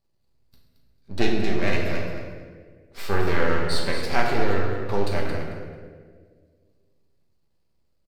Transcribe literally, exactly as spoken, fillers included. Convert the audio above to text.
didn't do anything for their spectacular Gold Tech Cup.